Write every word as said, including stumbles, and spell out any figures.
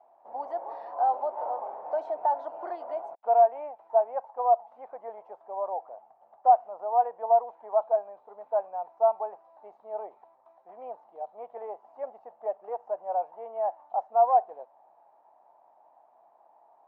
будет э, вот э, точно так же прыгать. Короли советского психоделического рока. Так называли белорусский вокально-инструментальный ансамбль «Песняры». В Минске отметили семьдесят пять лет со дня рождения основателя